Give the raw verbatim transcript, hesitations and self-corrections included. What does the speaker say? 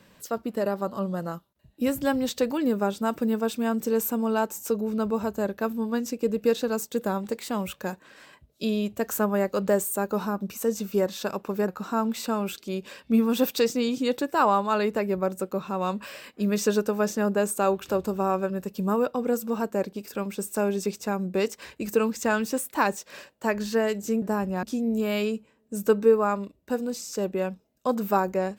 Petera Van Olmena. Jest dla mnie szczególnie ważna, ponieważ miałam tyle samo lat, co główna bohaterka w momencie, kiedy pierwszy raz czytałam tę książkę. I tak samo jak Odessa, kochałam pisać wiersze, opowiadać, kochałam książki, mimo że wcześniej ich nie czytałam, ale i tak je bardzo kochałam. I myślę, że to właśnie Odessa ukształtowała we mnie taki mały obraz bohaterki, którą przez całe życie chciałam być i którą chciałam się stać. Także dzięki niej zdobyłam pewność siebie, odwagę,